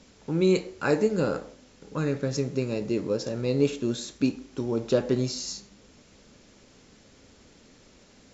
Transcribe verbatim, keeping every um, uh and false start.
for me I think uh one impressive thing I did was I managed to speak to a Japanese